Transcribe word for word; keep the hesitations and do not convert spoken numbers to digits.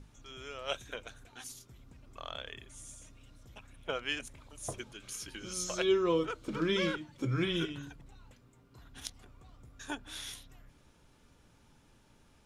Nice. Have you considered suicide? Zero, three, three.